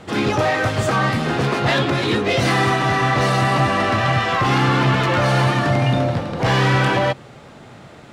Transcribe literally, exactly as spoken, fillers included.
Beware of the sign, and will you be there?